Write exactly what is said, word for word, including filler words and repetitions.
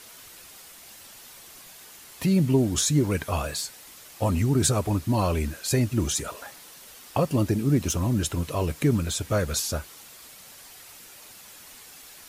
Team Blue Sea Red Eyes on juuri saapunut maaliin Saint Lucialle. Atlantin ylitys on onnistunut alle kymmenessä päivässä